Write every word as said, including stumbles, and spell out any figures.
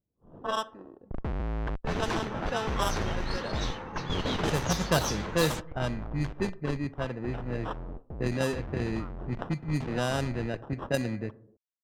The topic question first, um, you speak very part of the business, they know, they speak to the land and I speak them in the